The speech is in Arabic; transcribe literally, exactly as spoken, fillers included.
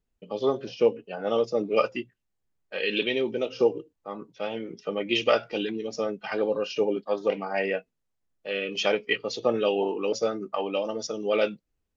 خاصة في الشغل. يعني أنا مثلا دلوقتي اللي بيني وبينك شغل، فاهم فاهم؟ فما تجيش بقى تكلمني مثلا في حاجة بره الشغل، تهزر معايا، آه، مش عارف إيه. خاصة لو لو مثلا، أو لو أنا مثلا ولد